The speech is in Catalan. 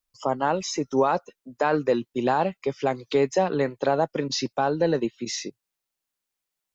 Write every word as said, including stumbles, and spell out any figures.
Fanal situat dalt del pilar que flanqueja l'entrada principal de l'edifici.